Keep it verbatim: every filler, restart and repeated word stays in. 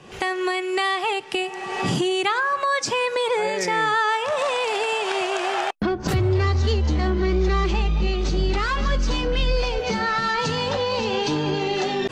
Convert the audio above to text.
तमन्ना है कि हीरा मुझे मिल जाए, पन्ना की तमन्ना है कि हीरा मुझे मिल जाए।